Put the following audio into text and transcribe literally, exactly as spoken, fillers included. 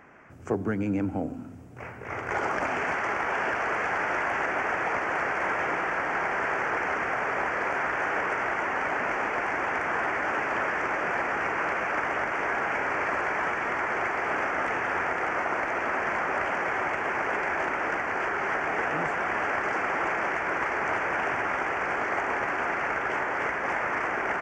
for bringing him home.